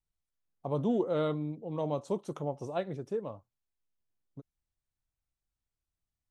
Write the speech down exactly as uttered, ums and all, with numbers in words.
Aber du, ähm, um nochmal zurückzukommen auf das eigentliche Thema.